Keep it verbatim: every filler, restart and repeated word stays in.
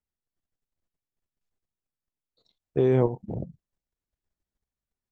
ايه هو؟